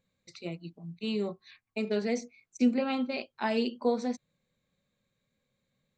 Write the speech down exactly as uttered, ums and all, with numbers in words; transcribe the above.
estoy aquí contigo. Entonces, simplemente hay cosas